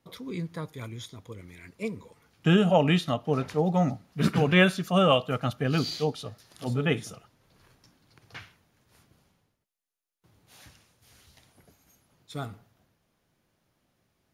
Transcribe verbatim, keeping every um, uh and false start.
Jag tror inte att vi har lyssnat på det mer än en gång. Du har lyssnat på det två gånger. Det står dels i förhöret och jag kan spela upp det också och bevisa det. Sven.